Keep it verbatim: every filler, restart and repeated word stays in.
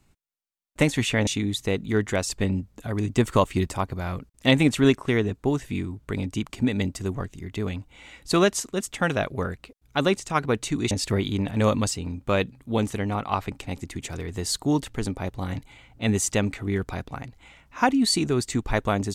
Thanks for sharing the issues that your address has been uh, really difficult for you to talk about. And I think it's really clear that both of you bring a deep commitment to the work that you're doing. So let's let's turn to that work. I'd like to talk about two issues in the story, Eden. I know it must seem, but ones that are not often connected to each other, the school-to-prison pipeline and the STEM career pipeline. How do you see those two pipelines as